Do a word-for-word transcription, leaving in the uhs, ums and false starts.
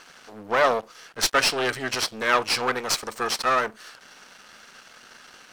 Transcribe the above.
well, especially if you're just now joining us for the first time.